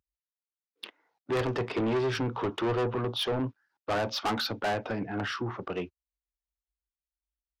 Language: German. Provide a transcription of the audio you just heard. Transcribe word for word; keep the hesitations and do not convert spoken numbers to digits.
Während der chinesischen Kulturrevolution war er Zwangsarbeiter in einer Schuhfabrik.